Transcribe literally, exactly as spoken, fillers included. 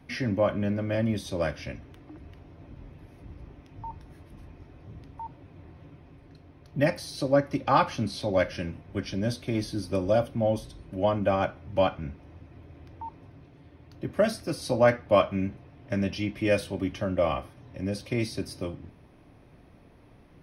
button in the menu selection. Next, select the Options selection, which in this case is the leftmost one dot button. Depress the Select button and the G P S will be turned off. In this case, it's the